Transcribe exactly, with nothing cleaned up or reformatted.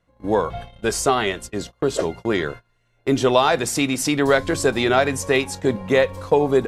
work. The science is crystal clear. In July, the C D C director said the United States could get COVID